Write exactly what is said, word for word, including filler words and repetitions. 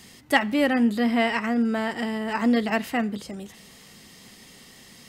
تعبيرا له عن عن العرفان بالجميل.